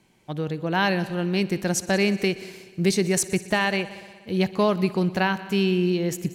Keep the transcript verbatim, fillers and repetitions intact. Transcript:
In modo regolare, naturalmente, trasparente, invece di aspettare gli accordi, i contratti stipulati